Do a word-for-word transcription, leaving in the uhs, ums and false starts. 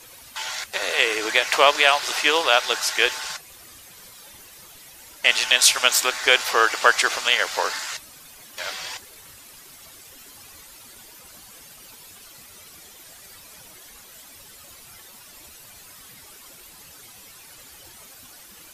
Hey, we got twelve gallons of fuel. That looks good. Engine instruments look good for departure from the airport. Yeah.